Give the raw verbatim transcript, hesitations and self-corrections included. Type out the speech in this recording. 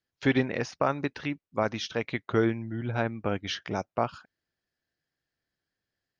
Für den S-Bahn-Betrieb war die Strecke Köln–Mülheim–Bergisch Gladbach